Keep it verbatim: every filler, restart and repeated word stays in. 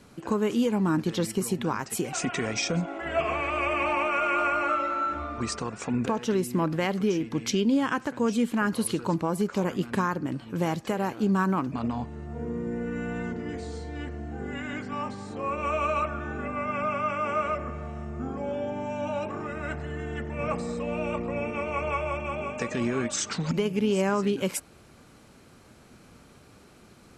i romantičarske situacije. Počeli smo od Verdija i Puccinija, a takođe i francuskih kompozitora i Carmen, Wertera i Manon. De Grieovi